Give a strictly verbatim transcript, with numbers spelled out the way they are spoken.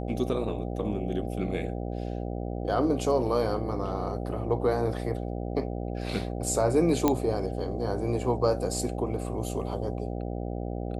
الحمد لله انا مطمن مليون في المية. يا عم ان شاء الله يا عم، انا اكره لكم يعني الخير. بس عايزين نشوف يعني، فاهمني؟ عايزين نشوف بقى تأثير كل الفلوس والحاجات دي.